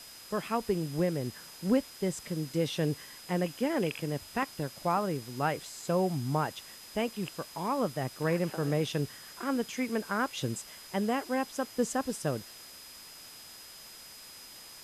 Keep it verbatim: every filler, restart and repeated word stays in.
for helping women with this condition. And again, it can affect their quality of life so much. Thank you for all of that great information on the treatment options. And that wraps up this episode.